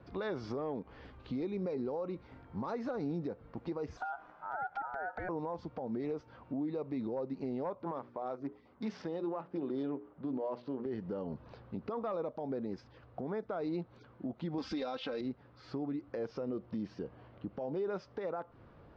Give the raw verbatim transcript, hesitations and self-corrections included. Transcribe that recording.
lesão, que ele melhore mais ainda, porque vai ser o nosso Palmeiras, o William Bigode em ótima fase e sendo o artilheiro do nosso Verdão. Então, galera palmeirense, comenta aí o que você acha aí sobre essa notícia, que o Palmeiras terá